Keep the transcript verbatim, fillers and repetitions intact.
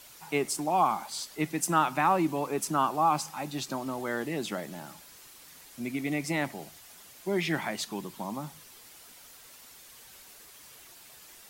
it's lost. If it's not valuable, it's not lost. I just don't know where it is right now. Let me give you an example. Where's your high school diploma?